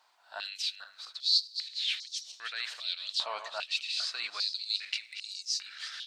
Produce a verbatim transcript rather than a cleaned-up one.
and sort of switch my relay phone on so I can actually see where the wind is.